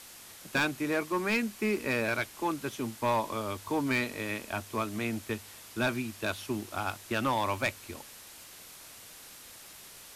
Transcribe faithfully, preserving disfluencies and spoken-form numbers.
Tanti gli argomenti, eh, raccontaci un po' eh, come è attualmente la vita su a Pianoro Vecchio.